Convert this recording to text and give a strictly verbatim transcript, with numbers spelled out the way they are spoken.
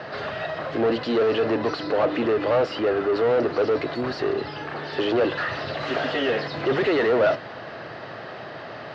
Il m'a dit qu'il y avait déjà des box pour appuyer les bras s'il y avait besoin, des paddocks et tout, c'est génial. Il n'y a plus qu'à y aller. Il n'y a plus qu'à y aller, voilà.